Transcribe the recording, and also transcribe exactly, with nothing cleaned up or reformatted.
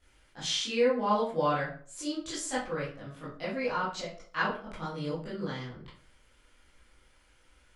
A sheer wall of water seemed to separate them from every object out upon the open land.